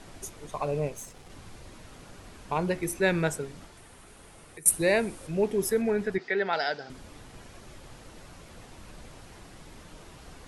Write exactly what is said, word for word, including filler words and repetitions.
مش على ناس. عندك اسلام مثلا، اسلام موت وسم وان انت تتكلم على ادهم.